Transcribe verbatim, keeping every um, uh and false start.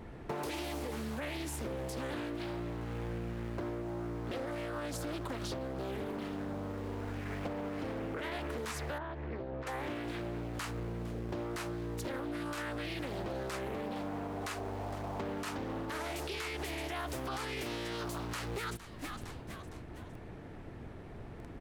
Didn't waste no time. Million ways to quench your name. Reckless but no pain. Tell me why we never win. I give it up for you.